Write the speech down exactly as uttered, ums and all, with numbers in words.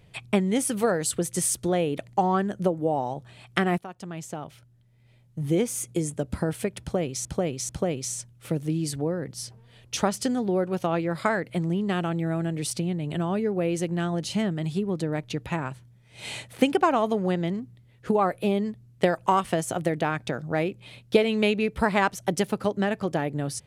And this verse was displayed on the wall. And I thought to myself, this is the perfect place, place, place for these words. Trust in the Lord with all your heart and lean not on your own understanding. In all your ways acknowledge him and he will direct your path. Think about all the women who are in their office of their doctor, right? Getting maybe perhaps a difficult medical diagnosis.